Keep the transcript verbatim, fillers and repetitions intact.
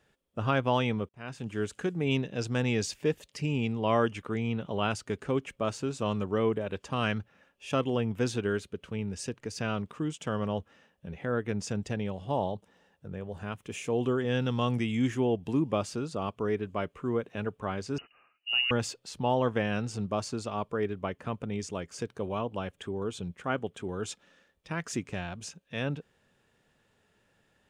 The high volume of passengers could mean as many as fifteen large green Alaska coach buses on the road at a time, shuttling visitors between the Sitka Sound Cruise Terminal and Harrigan Centennial Hall, and they will have to shoulder in among the usual blue buses operated by Pruitt Enterprises, numerous smaller vans and buses operated by companies like Sitka Wildlife Tours and Tribal Tours, taxicabs, and